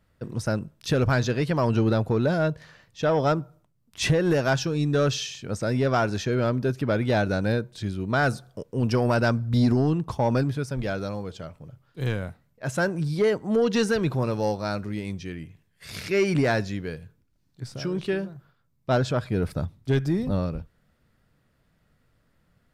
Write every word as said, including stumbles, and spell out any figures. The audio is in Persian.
مثلا چهل و پنج دقیقه که من اونجا بودم کلا شاید واقعا چهل دقیقه‌شو این داشت مثلا یه ورزشایی به من میداد که برای گردنه چیزو من از اونجا اومدم بیرون کامل میتونستم گردنمو بچرخونم. اصلا یه معجزه میکنه واقعا روی اینجوری، خیلی عجیبه. چون که برایش وقت گرفتم. جدی؟ آره.